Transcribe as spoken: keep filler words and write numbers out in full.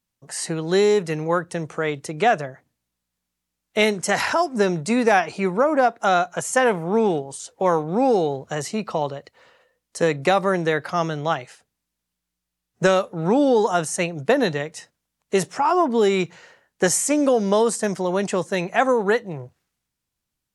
who lived and worked and prayed together. And to help them do that, he wrote up a, a set of rules, or a rule, as he called it, to govern their common life. The rule of Saint Benedict is probably the single most influential thing ever written